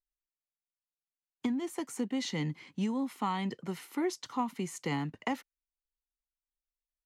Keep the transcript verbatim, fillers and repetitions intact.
In this exhibition, you will find the first coffee stamp ever